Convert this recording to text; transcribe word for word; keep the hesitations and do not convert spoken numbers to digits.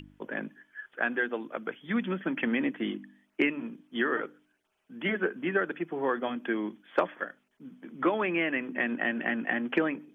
in. And there's a, a huge Muslim community in Europe. These are, these are the people who are going to suffer. Going in and, and, and, and, and killing